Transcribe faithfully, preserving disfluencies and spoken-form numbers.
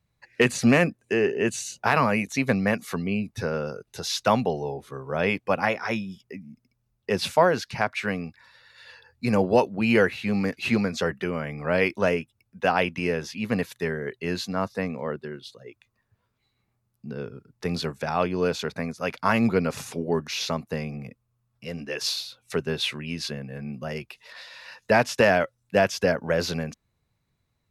it's meant, it's, I don't know, it's even meant for me to, to stumble over. Right. But I, I, as far as capturing, you know, what we are human humans are doing, right. Like the idea is, even if there is nothing, or there's like, the things are valueless, or things like, I'm going to forge something in this for this reason. And like, that's that, that's that resonance